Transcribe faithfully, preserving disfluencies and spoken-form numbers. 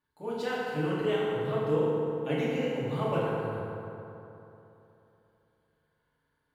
ᱠᱳᱪᱟᱜ ᱠᱷᱮᱞᱳᱰ ᱨᱮᱭᱟᱜ ᱚᱵᱷᱟᱵᱽ ᱫᱚ ᱟᱹᱰᱤ ᱜᱮ ᱚᱵᱷᱟᱵᱽ ᱟᱱᱟᱜ ᱠᱟᱱᱟ ᱾